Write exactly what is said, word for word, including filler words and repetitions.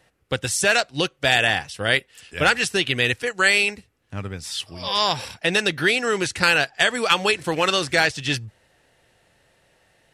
but the setup looked badass, right? Yeah. But I'm just thinking, man, if it rained, that would have been sweet. Oh, and then the green room is kind of every. I'm waiting for one of those guys to just